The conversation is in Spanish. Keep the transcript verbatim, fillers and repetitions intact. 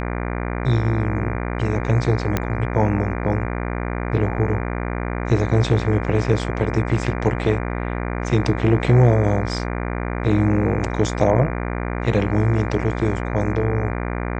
Y, y esa canción se me complicaba un montón, te lo juro. Esa canción se me parecía súper difícil porque siento que lo que más em, costaba era el movimiento de los dedos cuando,